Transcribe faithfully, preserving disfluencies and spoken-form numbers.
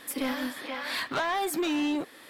Возьми